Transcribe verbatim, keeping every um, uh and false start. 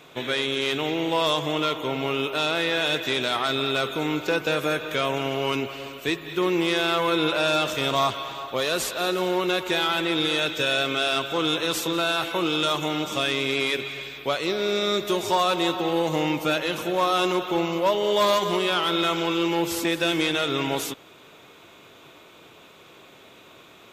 يبين الله لكم الآيات لعلكم تتفكرون في الدنيا والآخرة. ويسألونك عن اليتامى قل إصلاح لهم خير وإن تخالطوهم فإخوانكم والله يعلم المفسد من المصلح.